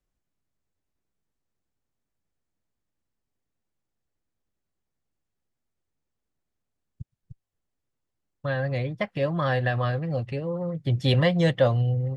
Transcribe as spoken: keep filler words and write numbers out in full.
Mà tôi nghĩ chắc kiểu mời là mời mấy người kiểu chìm chìm ấy, như trường